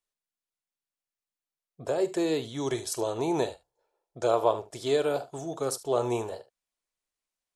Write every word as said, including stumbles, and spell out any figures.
Дайте Юрі слонине, дав вам Т'єра вука з планини.